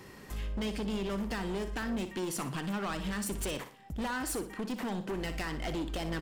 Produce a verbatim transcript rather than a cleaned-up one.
ในคดีล้มการเลือกตั้งในปี สองพันห้าร้อยห้าสิบเจ็ด ล่าสุดพุทธิพงษ์ปุณกันอดีตแกนน